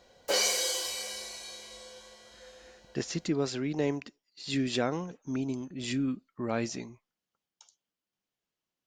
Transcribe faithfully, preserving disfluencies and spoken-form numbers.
The city was renamed Zhujiang, meaning "Zhu Rising".